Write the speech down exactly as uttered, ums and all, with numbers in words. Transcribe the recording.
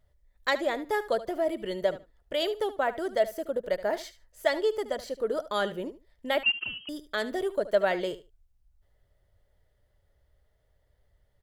అది అంతా కొత్తవారి బృందం, ప్రేమ్తో పాటు దర్శకుడు ప్రకాష్, సంగీత దర్శకుడు ఆల్విన్, నటీ అందరూ కొత్తవాళ్ళే.